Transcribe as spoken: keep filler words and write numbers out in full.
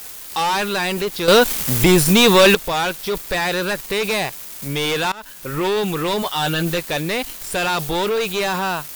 Ireland च Disney world park च पैर रखदे गै मेरा रोम-रोम आनंद कन्नै सराबोर होई गेआ हा।